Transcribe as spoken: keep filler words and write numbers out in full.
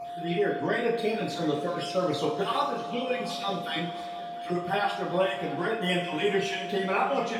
Here, great attendance from the first service. So God is doing something through Pastor Blake and Brittany and the leadership team. And I want you